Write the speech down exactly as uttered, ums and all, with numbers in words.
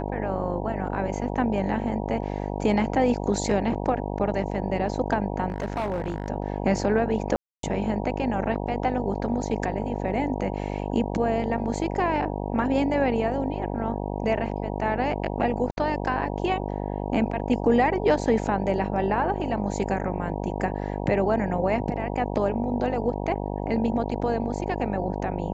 pero bueno, a veces también la gente tiene hasta discusiones por, por defender a su cantante favorito. Eso lo he visto mucho. Hay gente que no respeta los gustos musicales diferentes y pues la música más bien debería de unirnos, de respetar eh, el gusto de cada quien. En particular, yo soy fan de las baladas y la música romántica, pero bueno, no voy a esperar que a todo el mundo le guste el mismo tipo de música que me gusta a mí.